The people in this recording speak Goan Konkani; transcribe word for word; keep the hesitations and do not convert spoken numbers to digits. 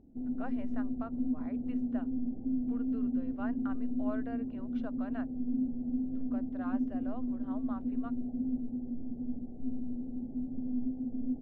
म्हाका हें सांगपाक वायट दिसता, पूण दुर्दैवान आमी ऑर्डर घेवंक शकनात. तुका त्रास जालो म्हूण हांव माफी मागतां.